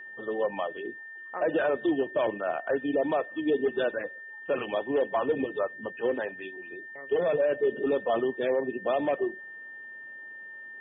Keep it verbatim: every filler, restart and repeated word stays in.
မလုပ်ရမှာလေအဲ့ကြအဲ့သူ့ကိုစောင့်တာအဲ့ဒီလာမှသူ့ရဲ့ကြတဲ့ဆက်လို့မှသူကဘာလို့မဆိုမပြောနိုင်သေးဘူးလေပြောရလဲသူလည်းဘာလို့ခဲဘာမှသူ